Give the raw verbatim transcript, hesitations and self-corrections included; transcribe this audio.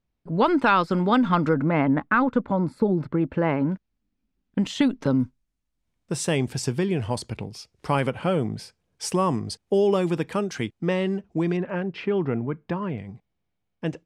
one thousand one hundred men out upon Salisbury Plain and shoot them. The same for civilian hospitals, private homes, slums, all over the country. Men, women and children were dying. And